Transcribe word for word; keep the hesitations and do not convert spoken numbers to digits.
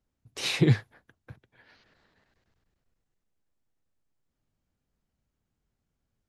っていう。